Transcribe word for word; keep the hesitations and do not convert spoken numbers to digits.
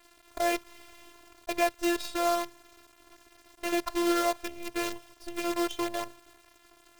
Alright, I got this, um, in a cooler up in eBay. It's a universal one.